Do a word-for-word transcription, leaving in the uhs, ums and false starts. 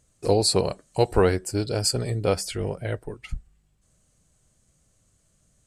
It is also operated as an industrial airport.